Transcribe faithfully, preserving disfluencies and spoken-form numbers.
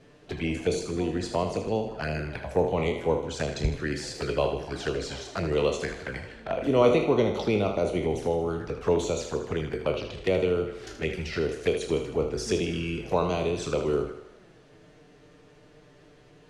to be fiscally responsible, and a four point eight four percent increase for the Belleville Food Service is unrealistic to me. Uh, you know, I think we're going to clean up as we go forward the process for putting the budget together, making sure it fits with what the city format is so that we're